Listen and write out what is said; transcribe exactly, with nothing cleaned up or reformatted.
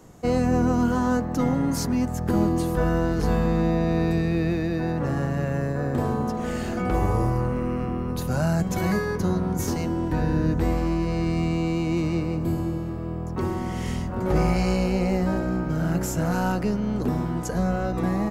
Er hat uns mit Gott versöhnt und vertritt uns im Gebet. Wer mag sagen und Amen?